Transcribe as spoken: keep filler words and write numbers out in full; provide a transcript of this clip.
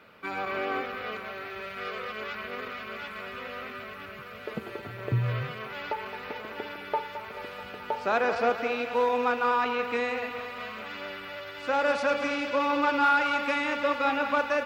सरस्वती को मनाई के सरस्वती को मनाई के तो गणपति